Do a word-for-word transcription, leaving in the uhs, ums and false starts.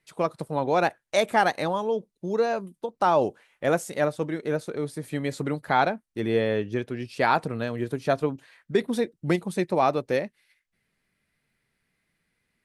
particular que eu tô falando agora é, cara, é uma loucura total. Ela, ela sobre, ela, esse filme é sobre um cara, ele é diretor de teatro, né? Um diretor de teatro bem, conce, bem conceituado até.